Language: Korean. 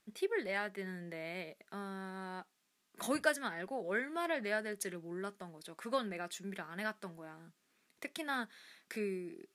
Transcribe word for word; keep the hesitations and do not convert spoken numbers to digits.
팁을 내야 되는데 어, 거기까지만 알고 얼마를 내야 될지를 몰랐던 거죠. 그건 내가 준비를 안 해갔던 거야. 특히나 그